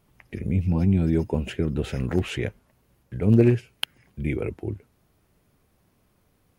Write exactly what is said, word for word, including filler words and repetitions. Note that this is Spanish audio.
El mismo año dio conciertos en Rusia, Londres, Liverpool.